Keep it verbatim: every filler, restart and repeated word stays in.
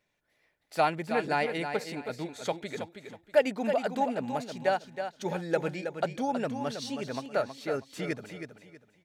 ꯆꯥꯟꯕꯤꯗꯨꯅ ꯂꯥꯏ ꯑꯌꯦꯛꯄꯁꯤꯡ ꯑꯗꯨ ꯁꯣꯛꯄꯤꯒꯅꯨ꯫ ꯀꯔꯤꯒꯨꯝꯕ ꯑꯗꯣꯝꯅ ꯃꯁꯤꯗ ꯆꯨꯍꯜꯂꯕꯗꯤ ꯑꯗꯣꯝꯅ ꯃꯁꯤꯒꯤꯗꯃꯛꯇ ꯁꯦꯜ ꯊꯤꯒꯗꯕꯅꯤ꯫